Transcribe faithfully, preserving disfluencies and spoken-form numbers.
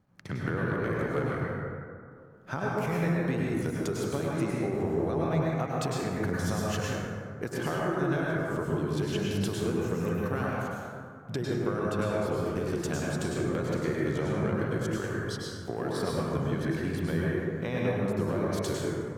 can barely make a living. How can it be that despite the overwhelming uptick in consumption, it's harder than ever for musicians to live from their craft? David Byrne tells of his attempts to investigate his own revenue streams for some of the music he's made and owns the rights to.